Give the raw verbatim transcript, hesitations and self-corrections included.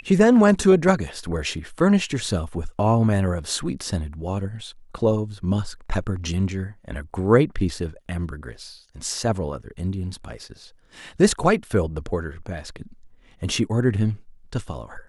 She then went to a druggist, where she furnished herself with all manner of sweet-scented waters, cloves, musk, pepper, ginger, and a great piece of ambergris, and several other Indian spices. This quite filled the porter's basket, and she ordered him to follow her.